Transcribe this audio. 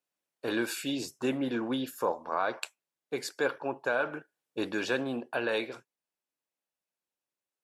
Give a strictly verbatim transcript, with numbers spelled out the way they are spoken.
est le fils d'Émile-Louis Forbrac, expert-comptable, et de Jeanine Allègre.